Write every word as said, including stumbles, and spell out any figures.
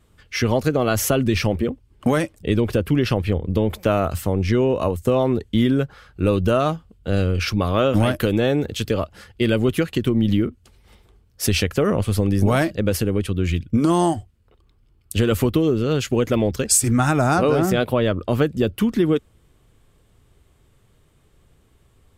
Je suis rentré dans la salle des champions. Ouais. Et donc, t'as tous les champions. Donc, t'as Fangio, Hawthorne, Hill, Lauda, euh, Schumacher, ouais. Raikkonen, et cetera. Et la voiture qui est au milieu, c'est Scheckter en soixante-dix-neuf. Ouais. Et ben, c'est la voiture de Gilles. Non. J'ai la photo, de ça, je pourrais te la montrer. C'est malade. Ouais, ouais, hein? C'est incroyable. En fait, il y a toutes les voitures.